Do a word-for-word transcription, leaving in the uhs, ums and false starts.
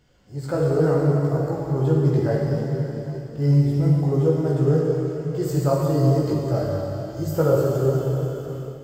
इसका जो है हम आपको क्लोजअप भी दिखाएंगे कि इसमें क्लोजअप में जो है किस हिसाब से ये दिखता है। इस तरह से जो है